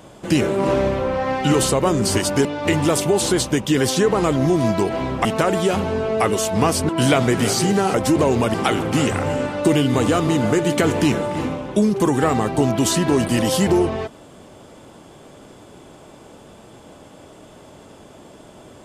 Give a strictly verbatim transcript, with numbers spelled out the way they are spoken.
Tiempo. Los avances de, en las voces de quienes llevan al mundo, a Italia, a los más. La medicina ayuda humanitaria al día, con el Miami Medical Team. Un programa conducido y dirigido